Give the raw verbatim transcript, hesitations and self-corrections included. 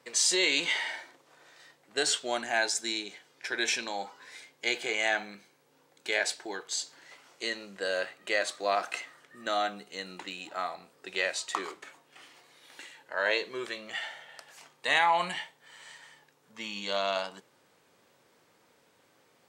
You can see this one has the traditional A K M gas ports in the gas block, none in the um, the gas tube. All right, moving down, the, uh, the